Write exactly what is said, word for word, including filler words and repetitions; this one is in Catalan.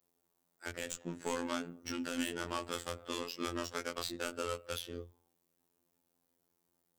Aquests conformen, juntament amb altres factors, la nostra capacitat d'adaptació.